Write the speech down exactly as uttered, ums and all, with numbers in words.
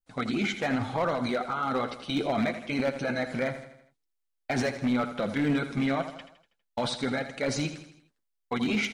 hogy Isten haragja árad ki a megtéretlenekre, ezek miatt a bűnök miatt, az következik, hogy Isten